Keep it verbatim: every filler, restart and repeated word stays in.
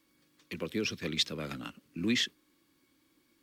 El Partido Socialista va a ganar. Luis